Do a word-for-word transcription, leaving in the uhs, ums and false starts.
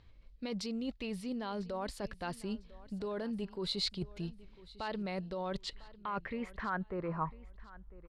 ਮੈਂ ਜਿੰਨੀ ਤੇਜ਼ੀ ਨਾਲ ਦੌੜ ਸਕਦਾ ਸੀ, ਦੌੜਨ ਦੀ ਕੋਸ਼ਿਸ਼ ਕੀਤੀ, ਪਰ ਮੈਂ ਦੌੜ 'ਚ ਆਖਰੀ ਸਥਾਨ 'ਤੇ ਰਿਹਾ।